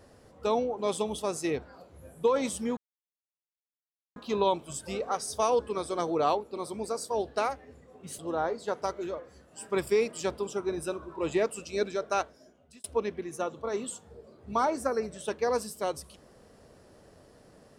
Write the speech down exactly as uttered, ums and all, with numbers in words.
Então, nós vamos fazer dois mil quilômetros de asfalto na zona rural. Então, nós vamos asfaltar esses rurais. Já tá, já, os prefeitos já estão se organizando com projetos, o dinheiro já está disponibilizado para isso. Mas, além disso, aquelas estradas que